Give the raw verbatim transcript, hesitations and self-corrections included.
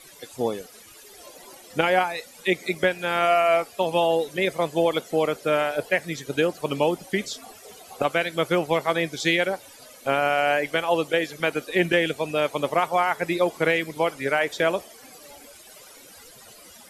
voor je? Nou ja, ik, ik ben uh, toch wel meer verantwoordelijk voor het, uh, het technische gedeelte van de motorfiets. Daar ben ik me veel voor gaan interesseren. Uh, ik ben altijd bezig met het indelen van de, van de vrachtwagen die ook gereden moet worden. Die rijd ik zelf.